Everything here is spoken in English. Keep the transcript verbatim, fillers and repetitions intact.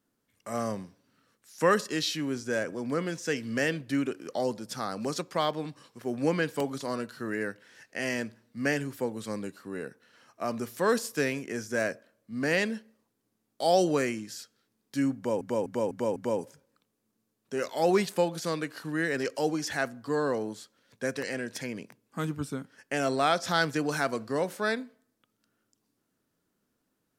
Um, first issue is that when women say men do the, all the time, what's the problem with a woman focused on a career and men who focus on their career? Um, the first thing is that men always do both, both, both, both, both. They're always focused on their career, and they always have girls that they're entertaining. one hundred percent. And a lot of times they will have a girlfriend